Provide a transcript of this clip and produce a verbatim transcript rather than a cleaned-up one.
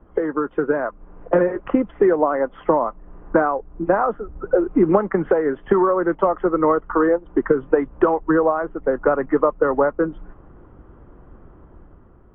favor to them, and it keeps the alliance strong. Now, now one can say it's too early to talk to the North Koreans because they don't realize that they've got to give up their weapons.